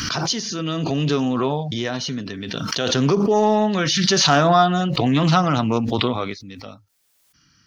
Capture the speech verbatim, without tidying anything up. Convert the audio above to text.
같이 쓰는 공정으로 이해하시면 됩니다. 자, 전극봉을 실제 사용하는 동영상을 한번 보도록 하겠습니다.